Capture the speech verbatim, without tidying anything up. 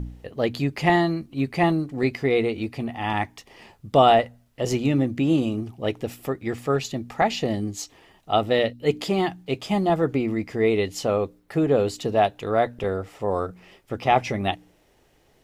Like you can you can recreate it, you can act, but as a human being, like the fir- your first impressions of it, it can't it can never be recreated. So kudos to that director for for capturing that.